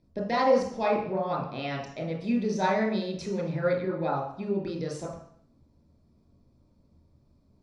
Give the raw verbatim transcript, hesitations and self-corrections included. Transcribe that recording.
But that is quite wrong, aunt, and if you desire me to inherit your wealth, you will be disappointed.